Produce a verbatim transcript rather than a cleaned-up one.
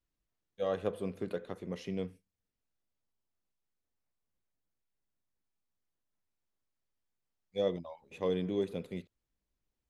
Ja, ich habe so eine Filterkaffeemaschine. Ja, genau. Ich hau den durch, dann trinke ich.